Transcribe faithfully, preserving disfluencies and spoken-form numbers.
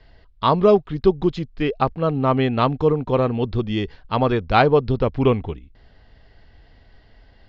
আমরাও কৃতজ্ঞচিত্তে আপনার নামে নামকরণ করার মধ্য দিয়ে আমাদের দায়বদ্ধতা পূরণ করি।